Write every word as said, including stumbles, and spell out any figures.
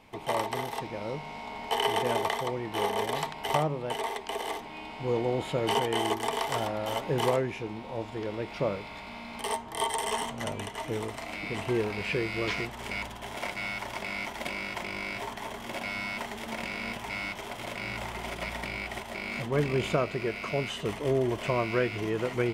five minutes ago. We're down to forty there now. Part of that will also be uh, erosion of the electrode. Um, you can hear the machine working. And when we start to get constant all the time red here, that means